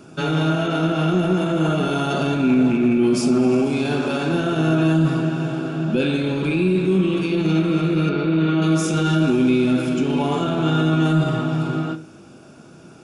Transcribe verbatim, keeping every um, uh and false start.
أن نسوي بنانه بل يريد الإنسان ليفجر أمامه